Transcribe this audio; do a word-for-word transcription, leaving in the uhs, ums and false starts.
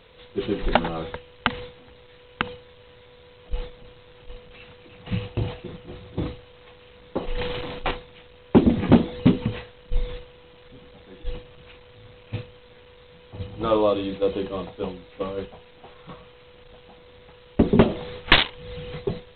beschäftigen. Not a lot of these I take on film, sorry.